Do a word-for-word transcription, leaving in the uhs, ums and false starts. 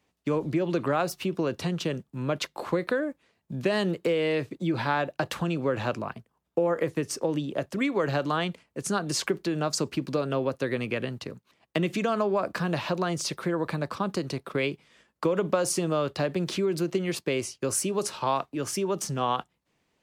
you'll be able to grasp people's attention much quicker than if you had a twenty-word headline. Or if it's only a three-word headline, it's not descriptive enough so people don't know what they're going to get into. And if you don't know what kind of headlines to create or what kind of content to create, go to BuzzSumo, type in keywords within your space. You'll see what's hot. You'll see what's not.